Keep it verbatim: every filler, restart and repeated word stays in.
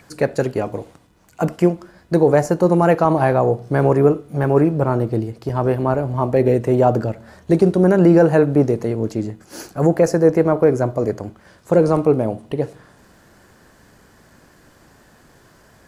Capture किया करो। अब क्यों, देखो वैसे तो तुम्हारे काम आएगा वो मेमोरेबल मेमोरी बनाने के लिए कि हाँ भाई हमारे वहाँ पे गए थे यादगार, लेकिन तुम्हें ना लीगल हेल्प भी देते हैं वो चीज़ें। अब वो कैसे देती है मैं आपको एग्जांपल देता हूँ। फॉर एग्जांपल मैं हूँ, ठीक है,